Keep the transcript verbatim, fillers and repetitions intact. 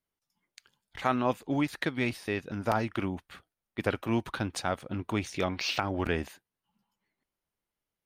Rhannodd wyth cyfieithydd yn ddau grŵp, gyda'r grŵp cyntaf yn gweithio'n llawrydd.